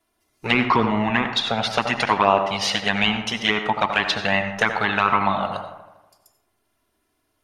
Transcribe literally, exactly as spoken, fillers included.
Nel comune sono stati trovati insediamenti di epoca precedente a quella romana.